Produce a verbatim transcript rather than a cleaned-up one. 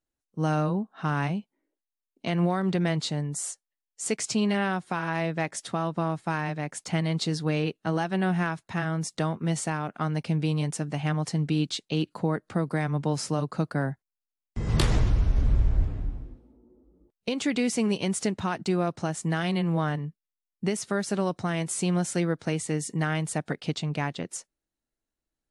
low, high, and warm dimensions. sixteen and a half five by twelve and a half five by ten inches weight, eleven and a half pounds. Don't miss out on the convenience of the Hamilton Beach eight quart programmable slow cooker. Introducing the Instant Pot Duo Plus nine in one. This versatile appliance seamlessly replaces nine separate kitchen gadgets.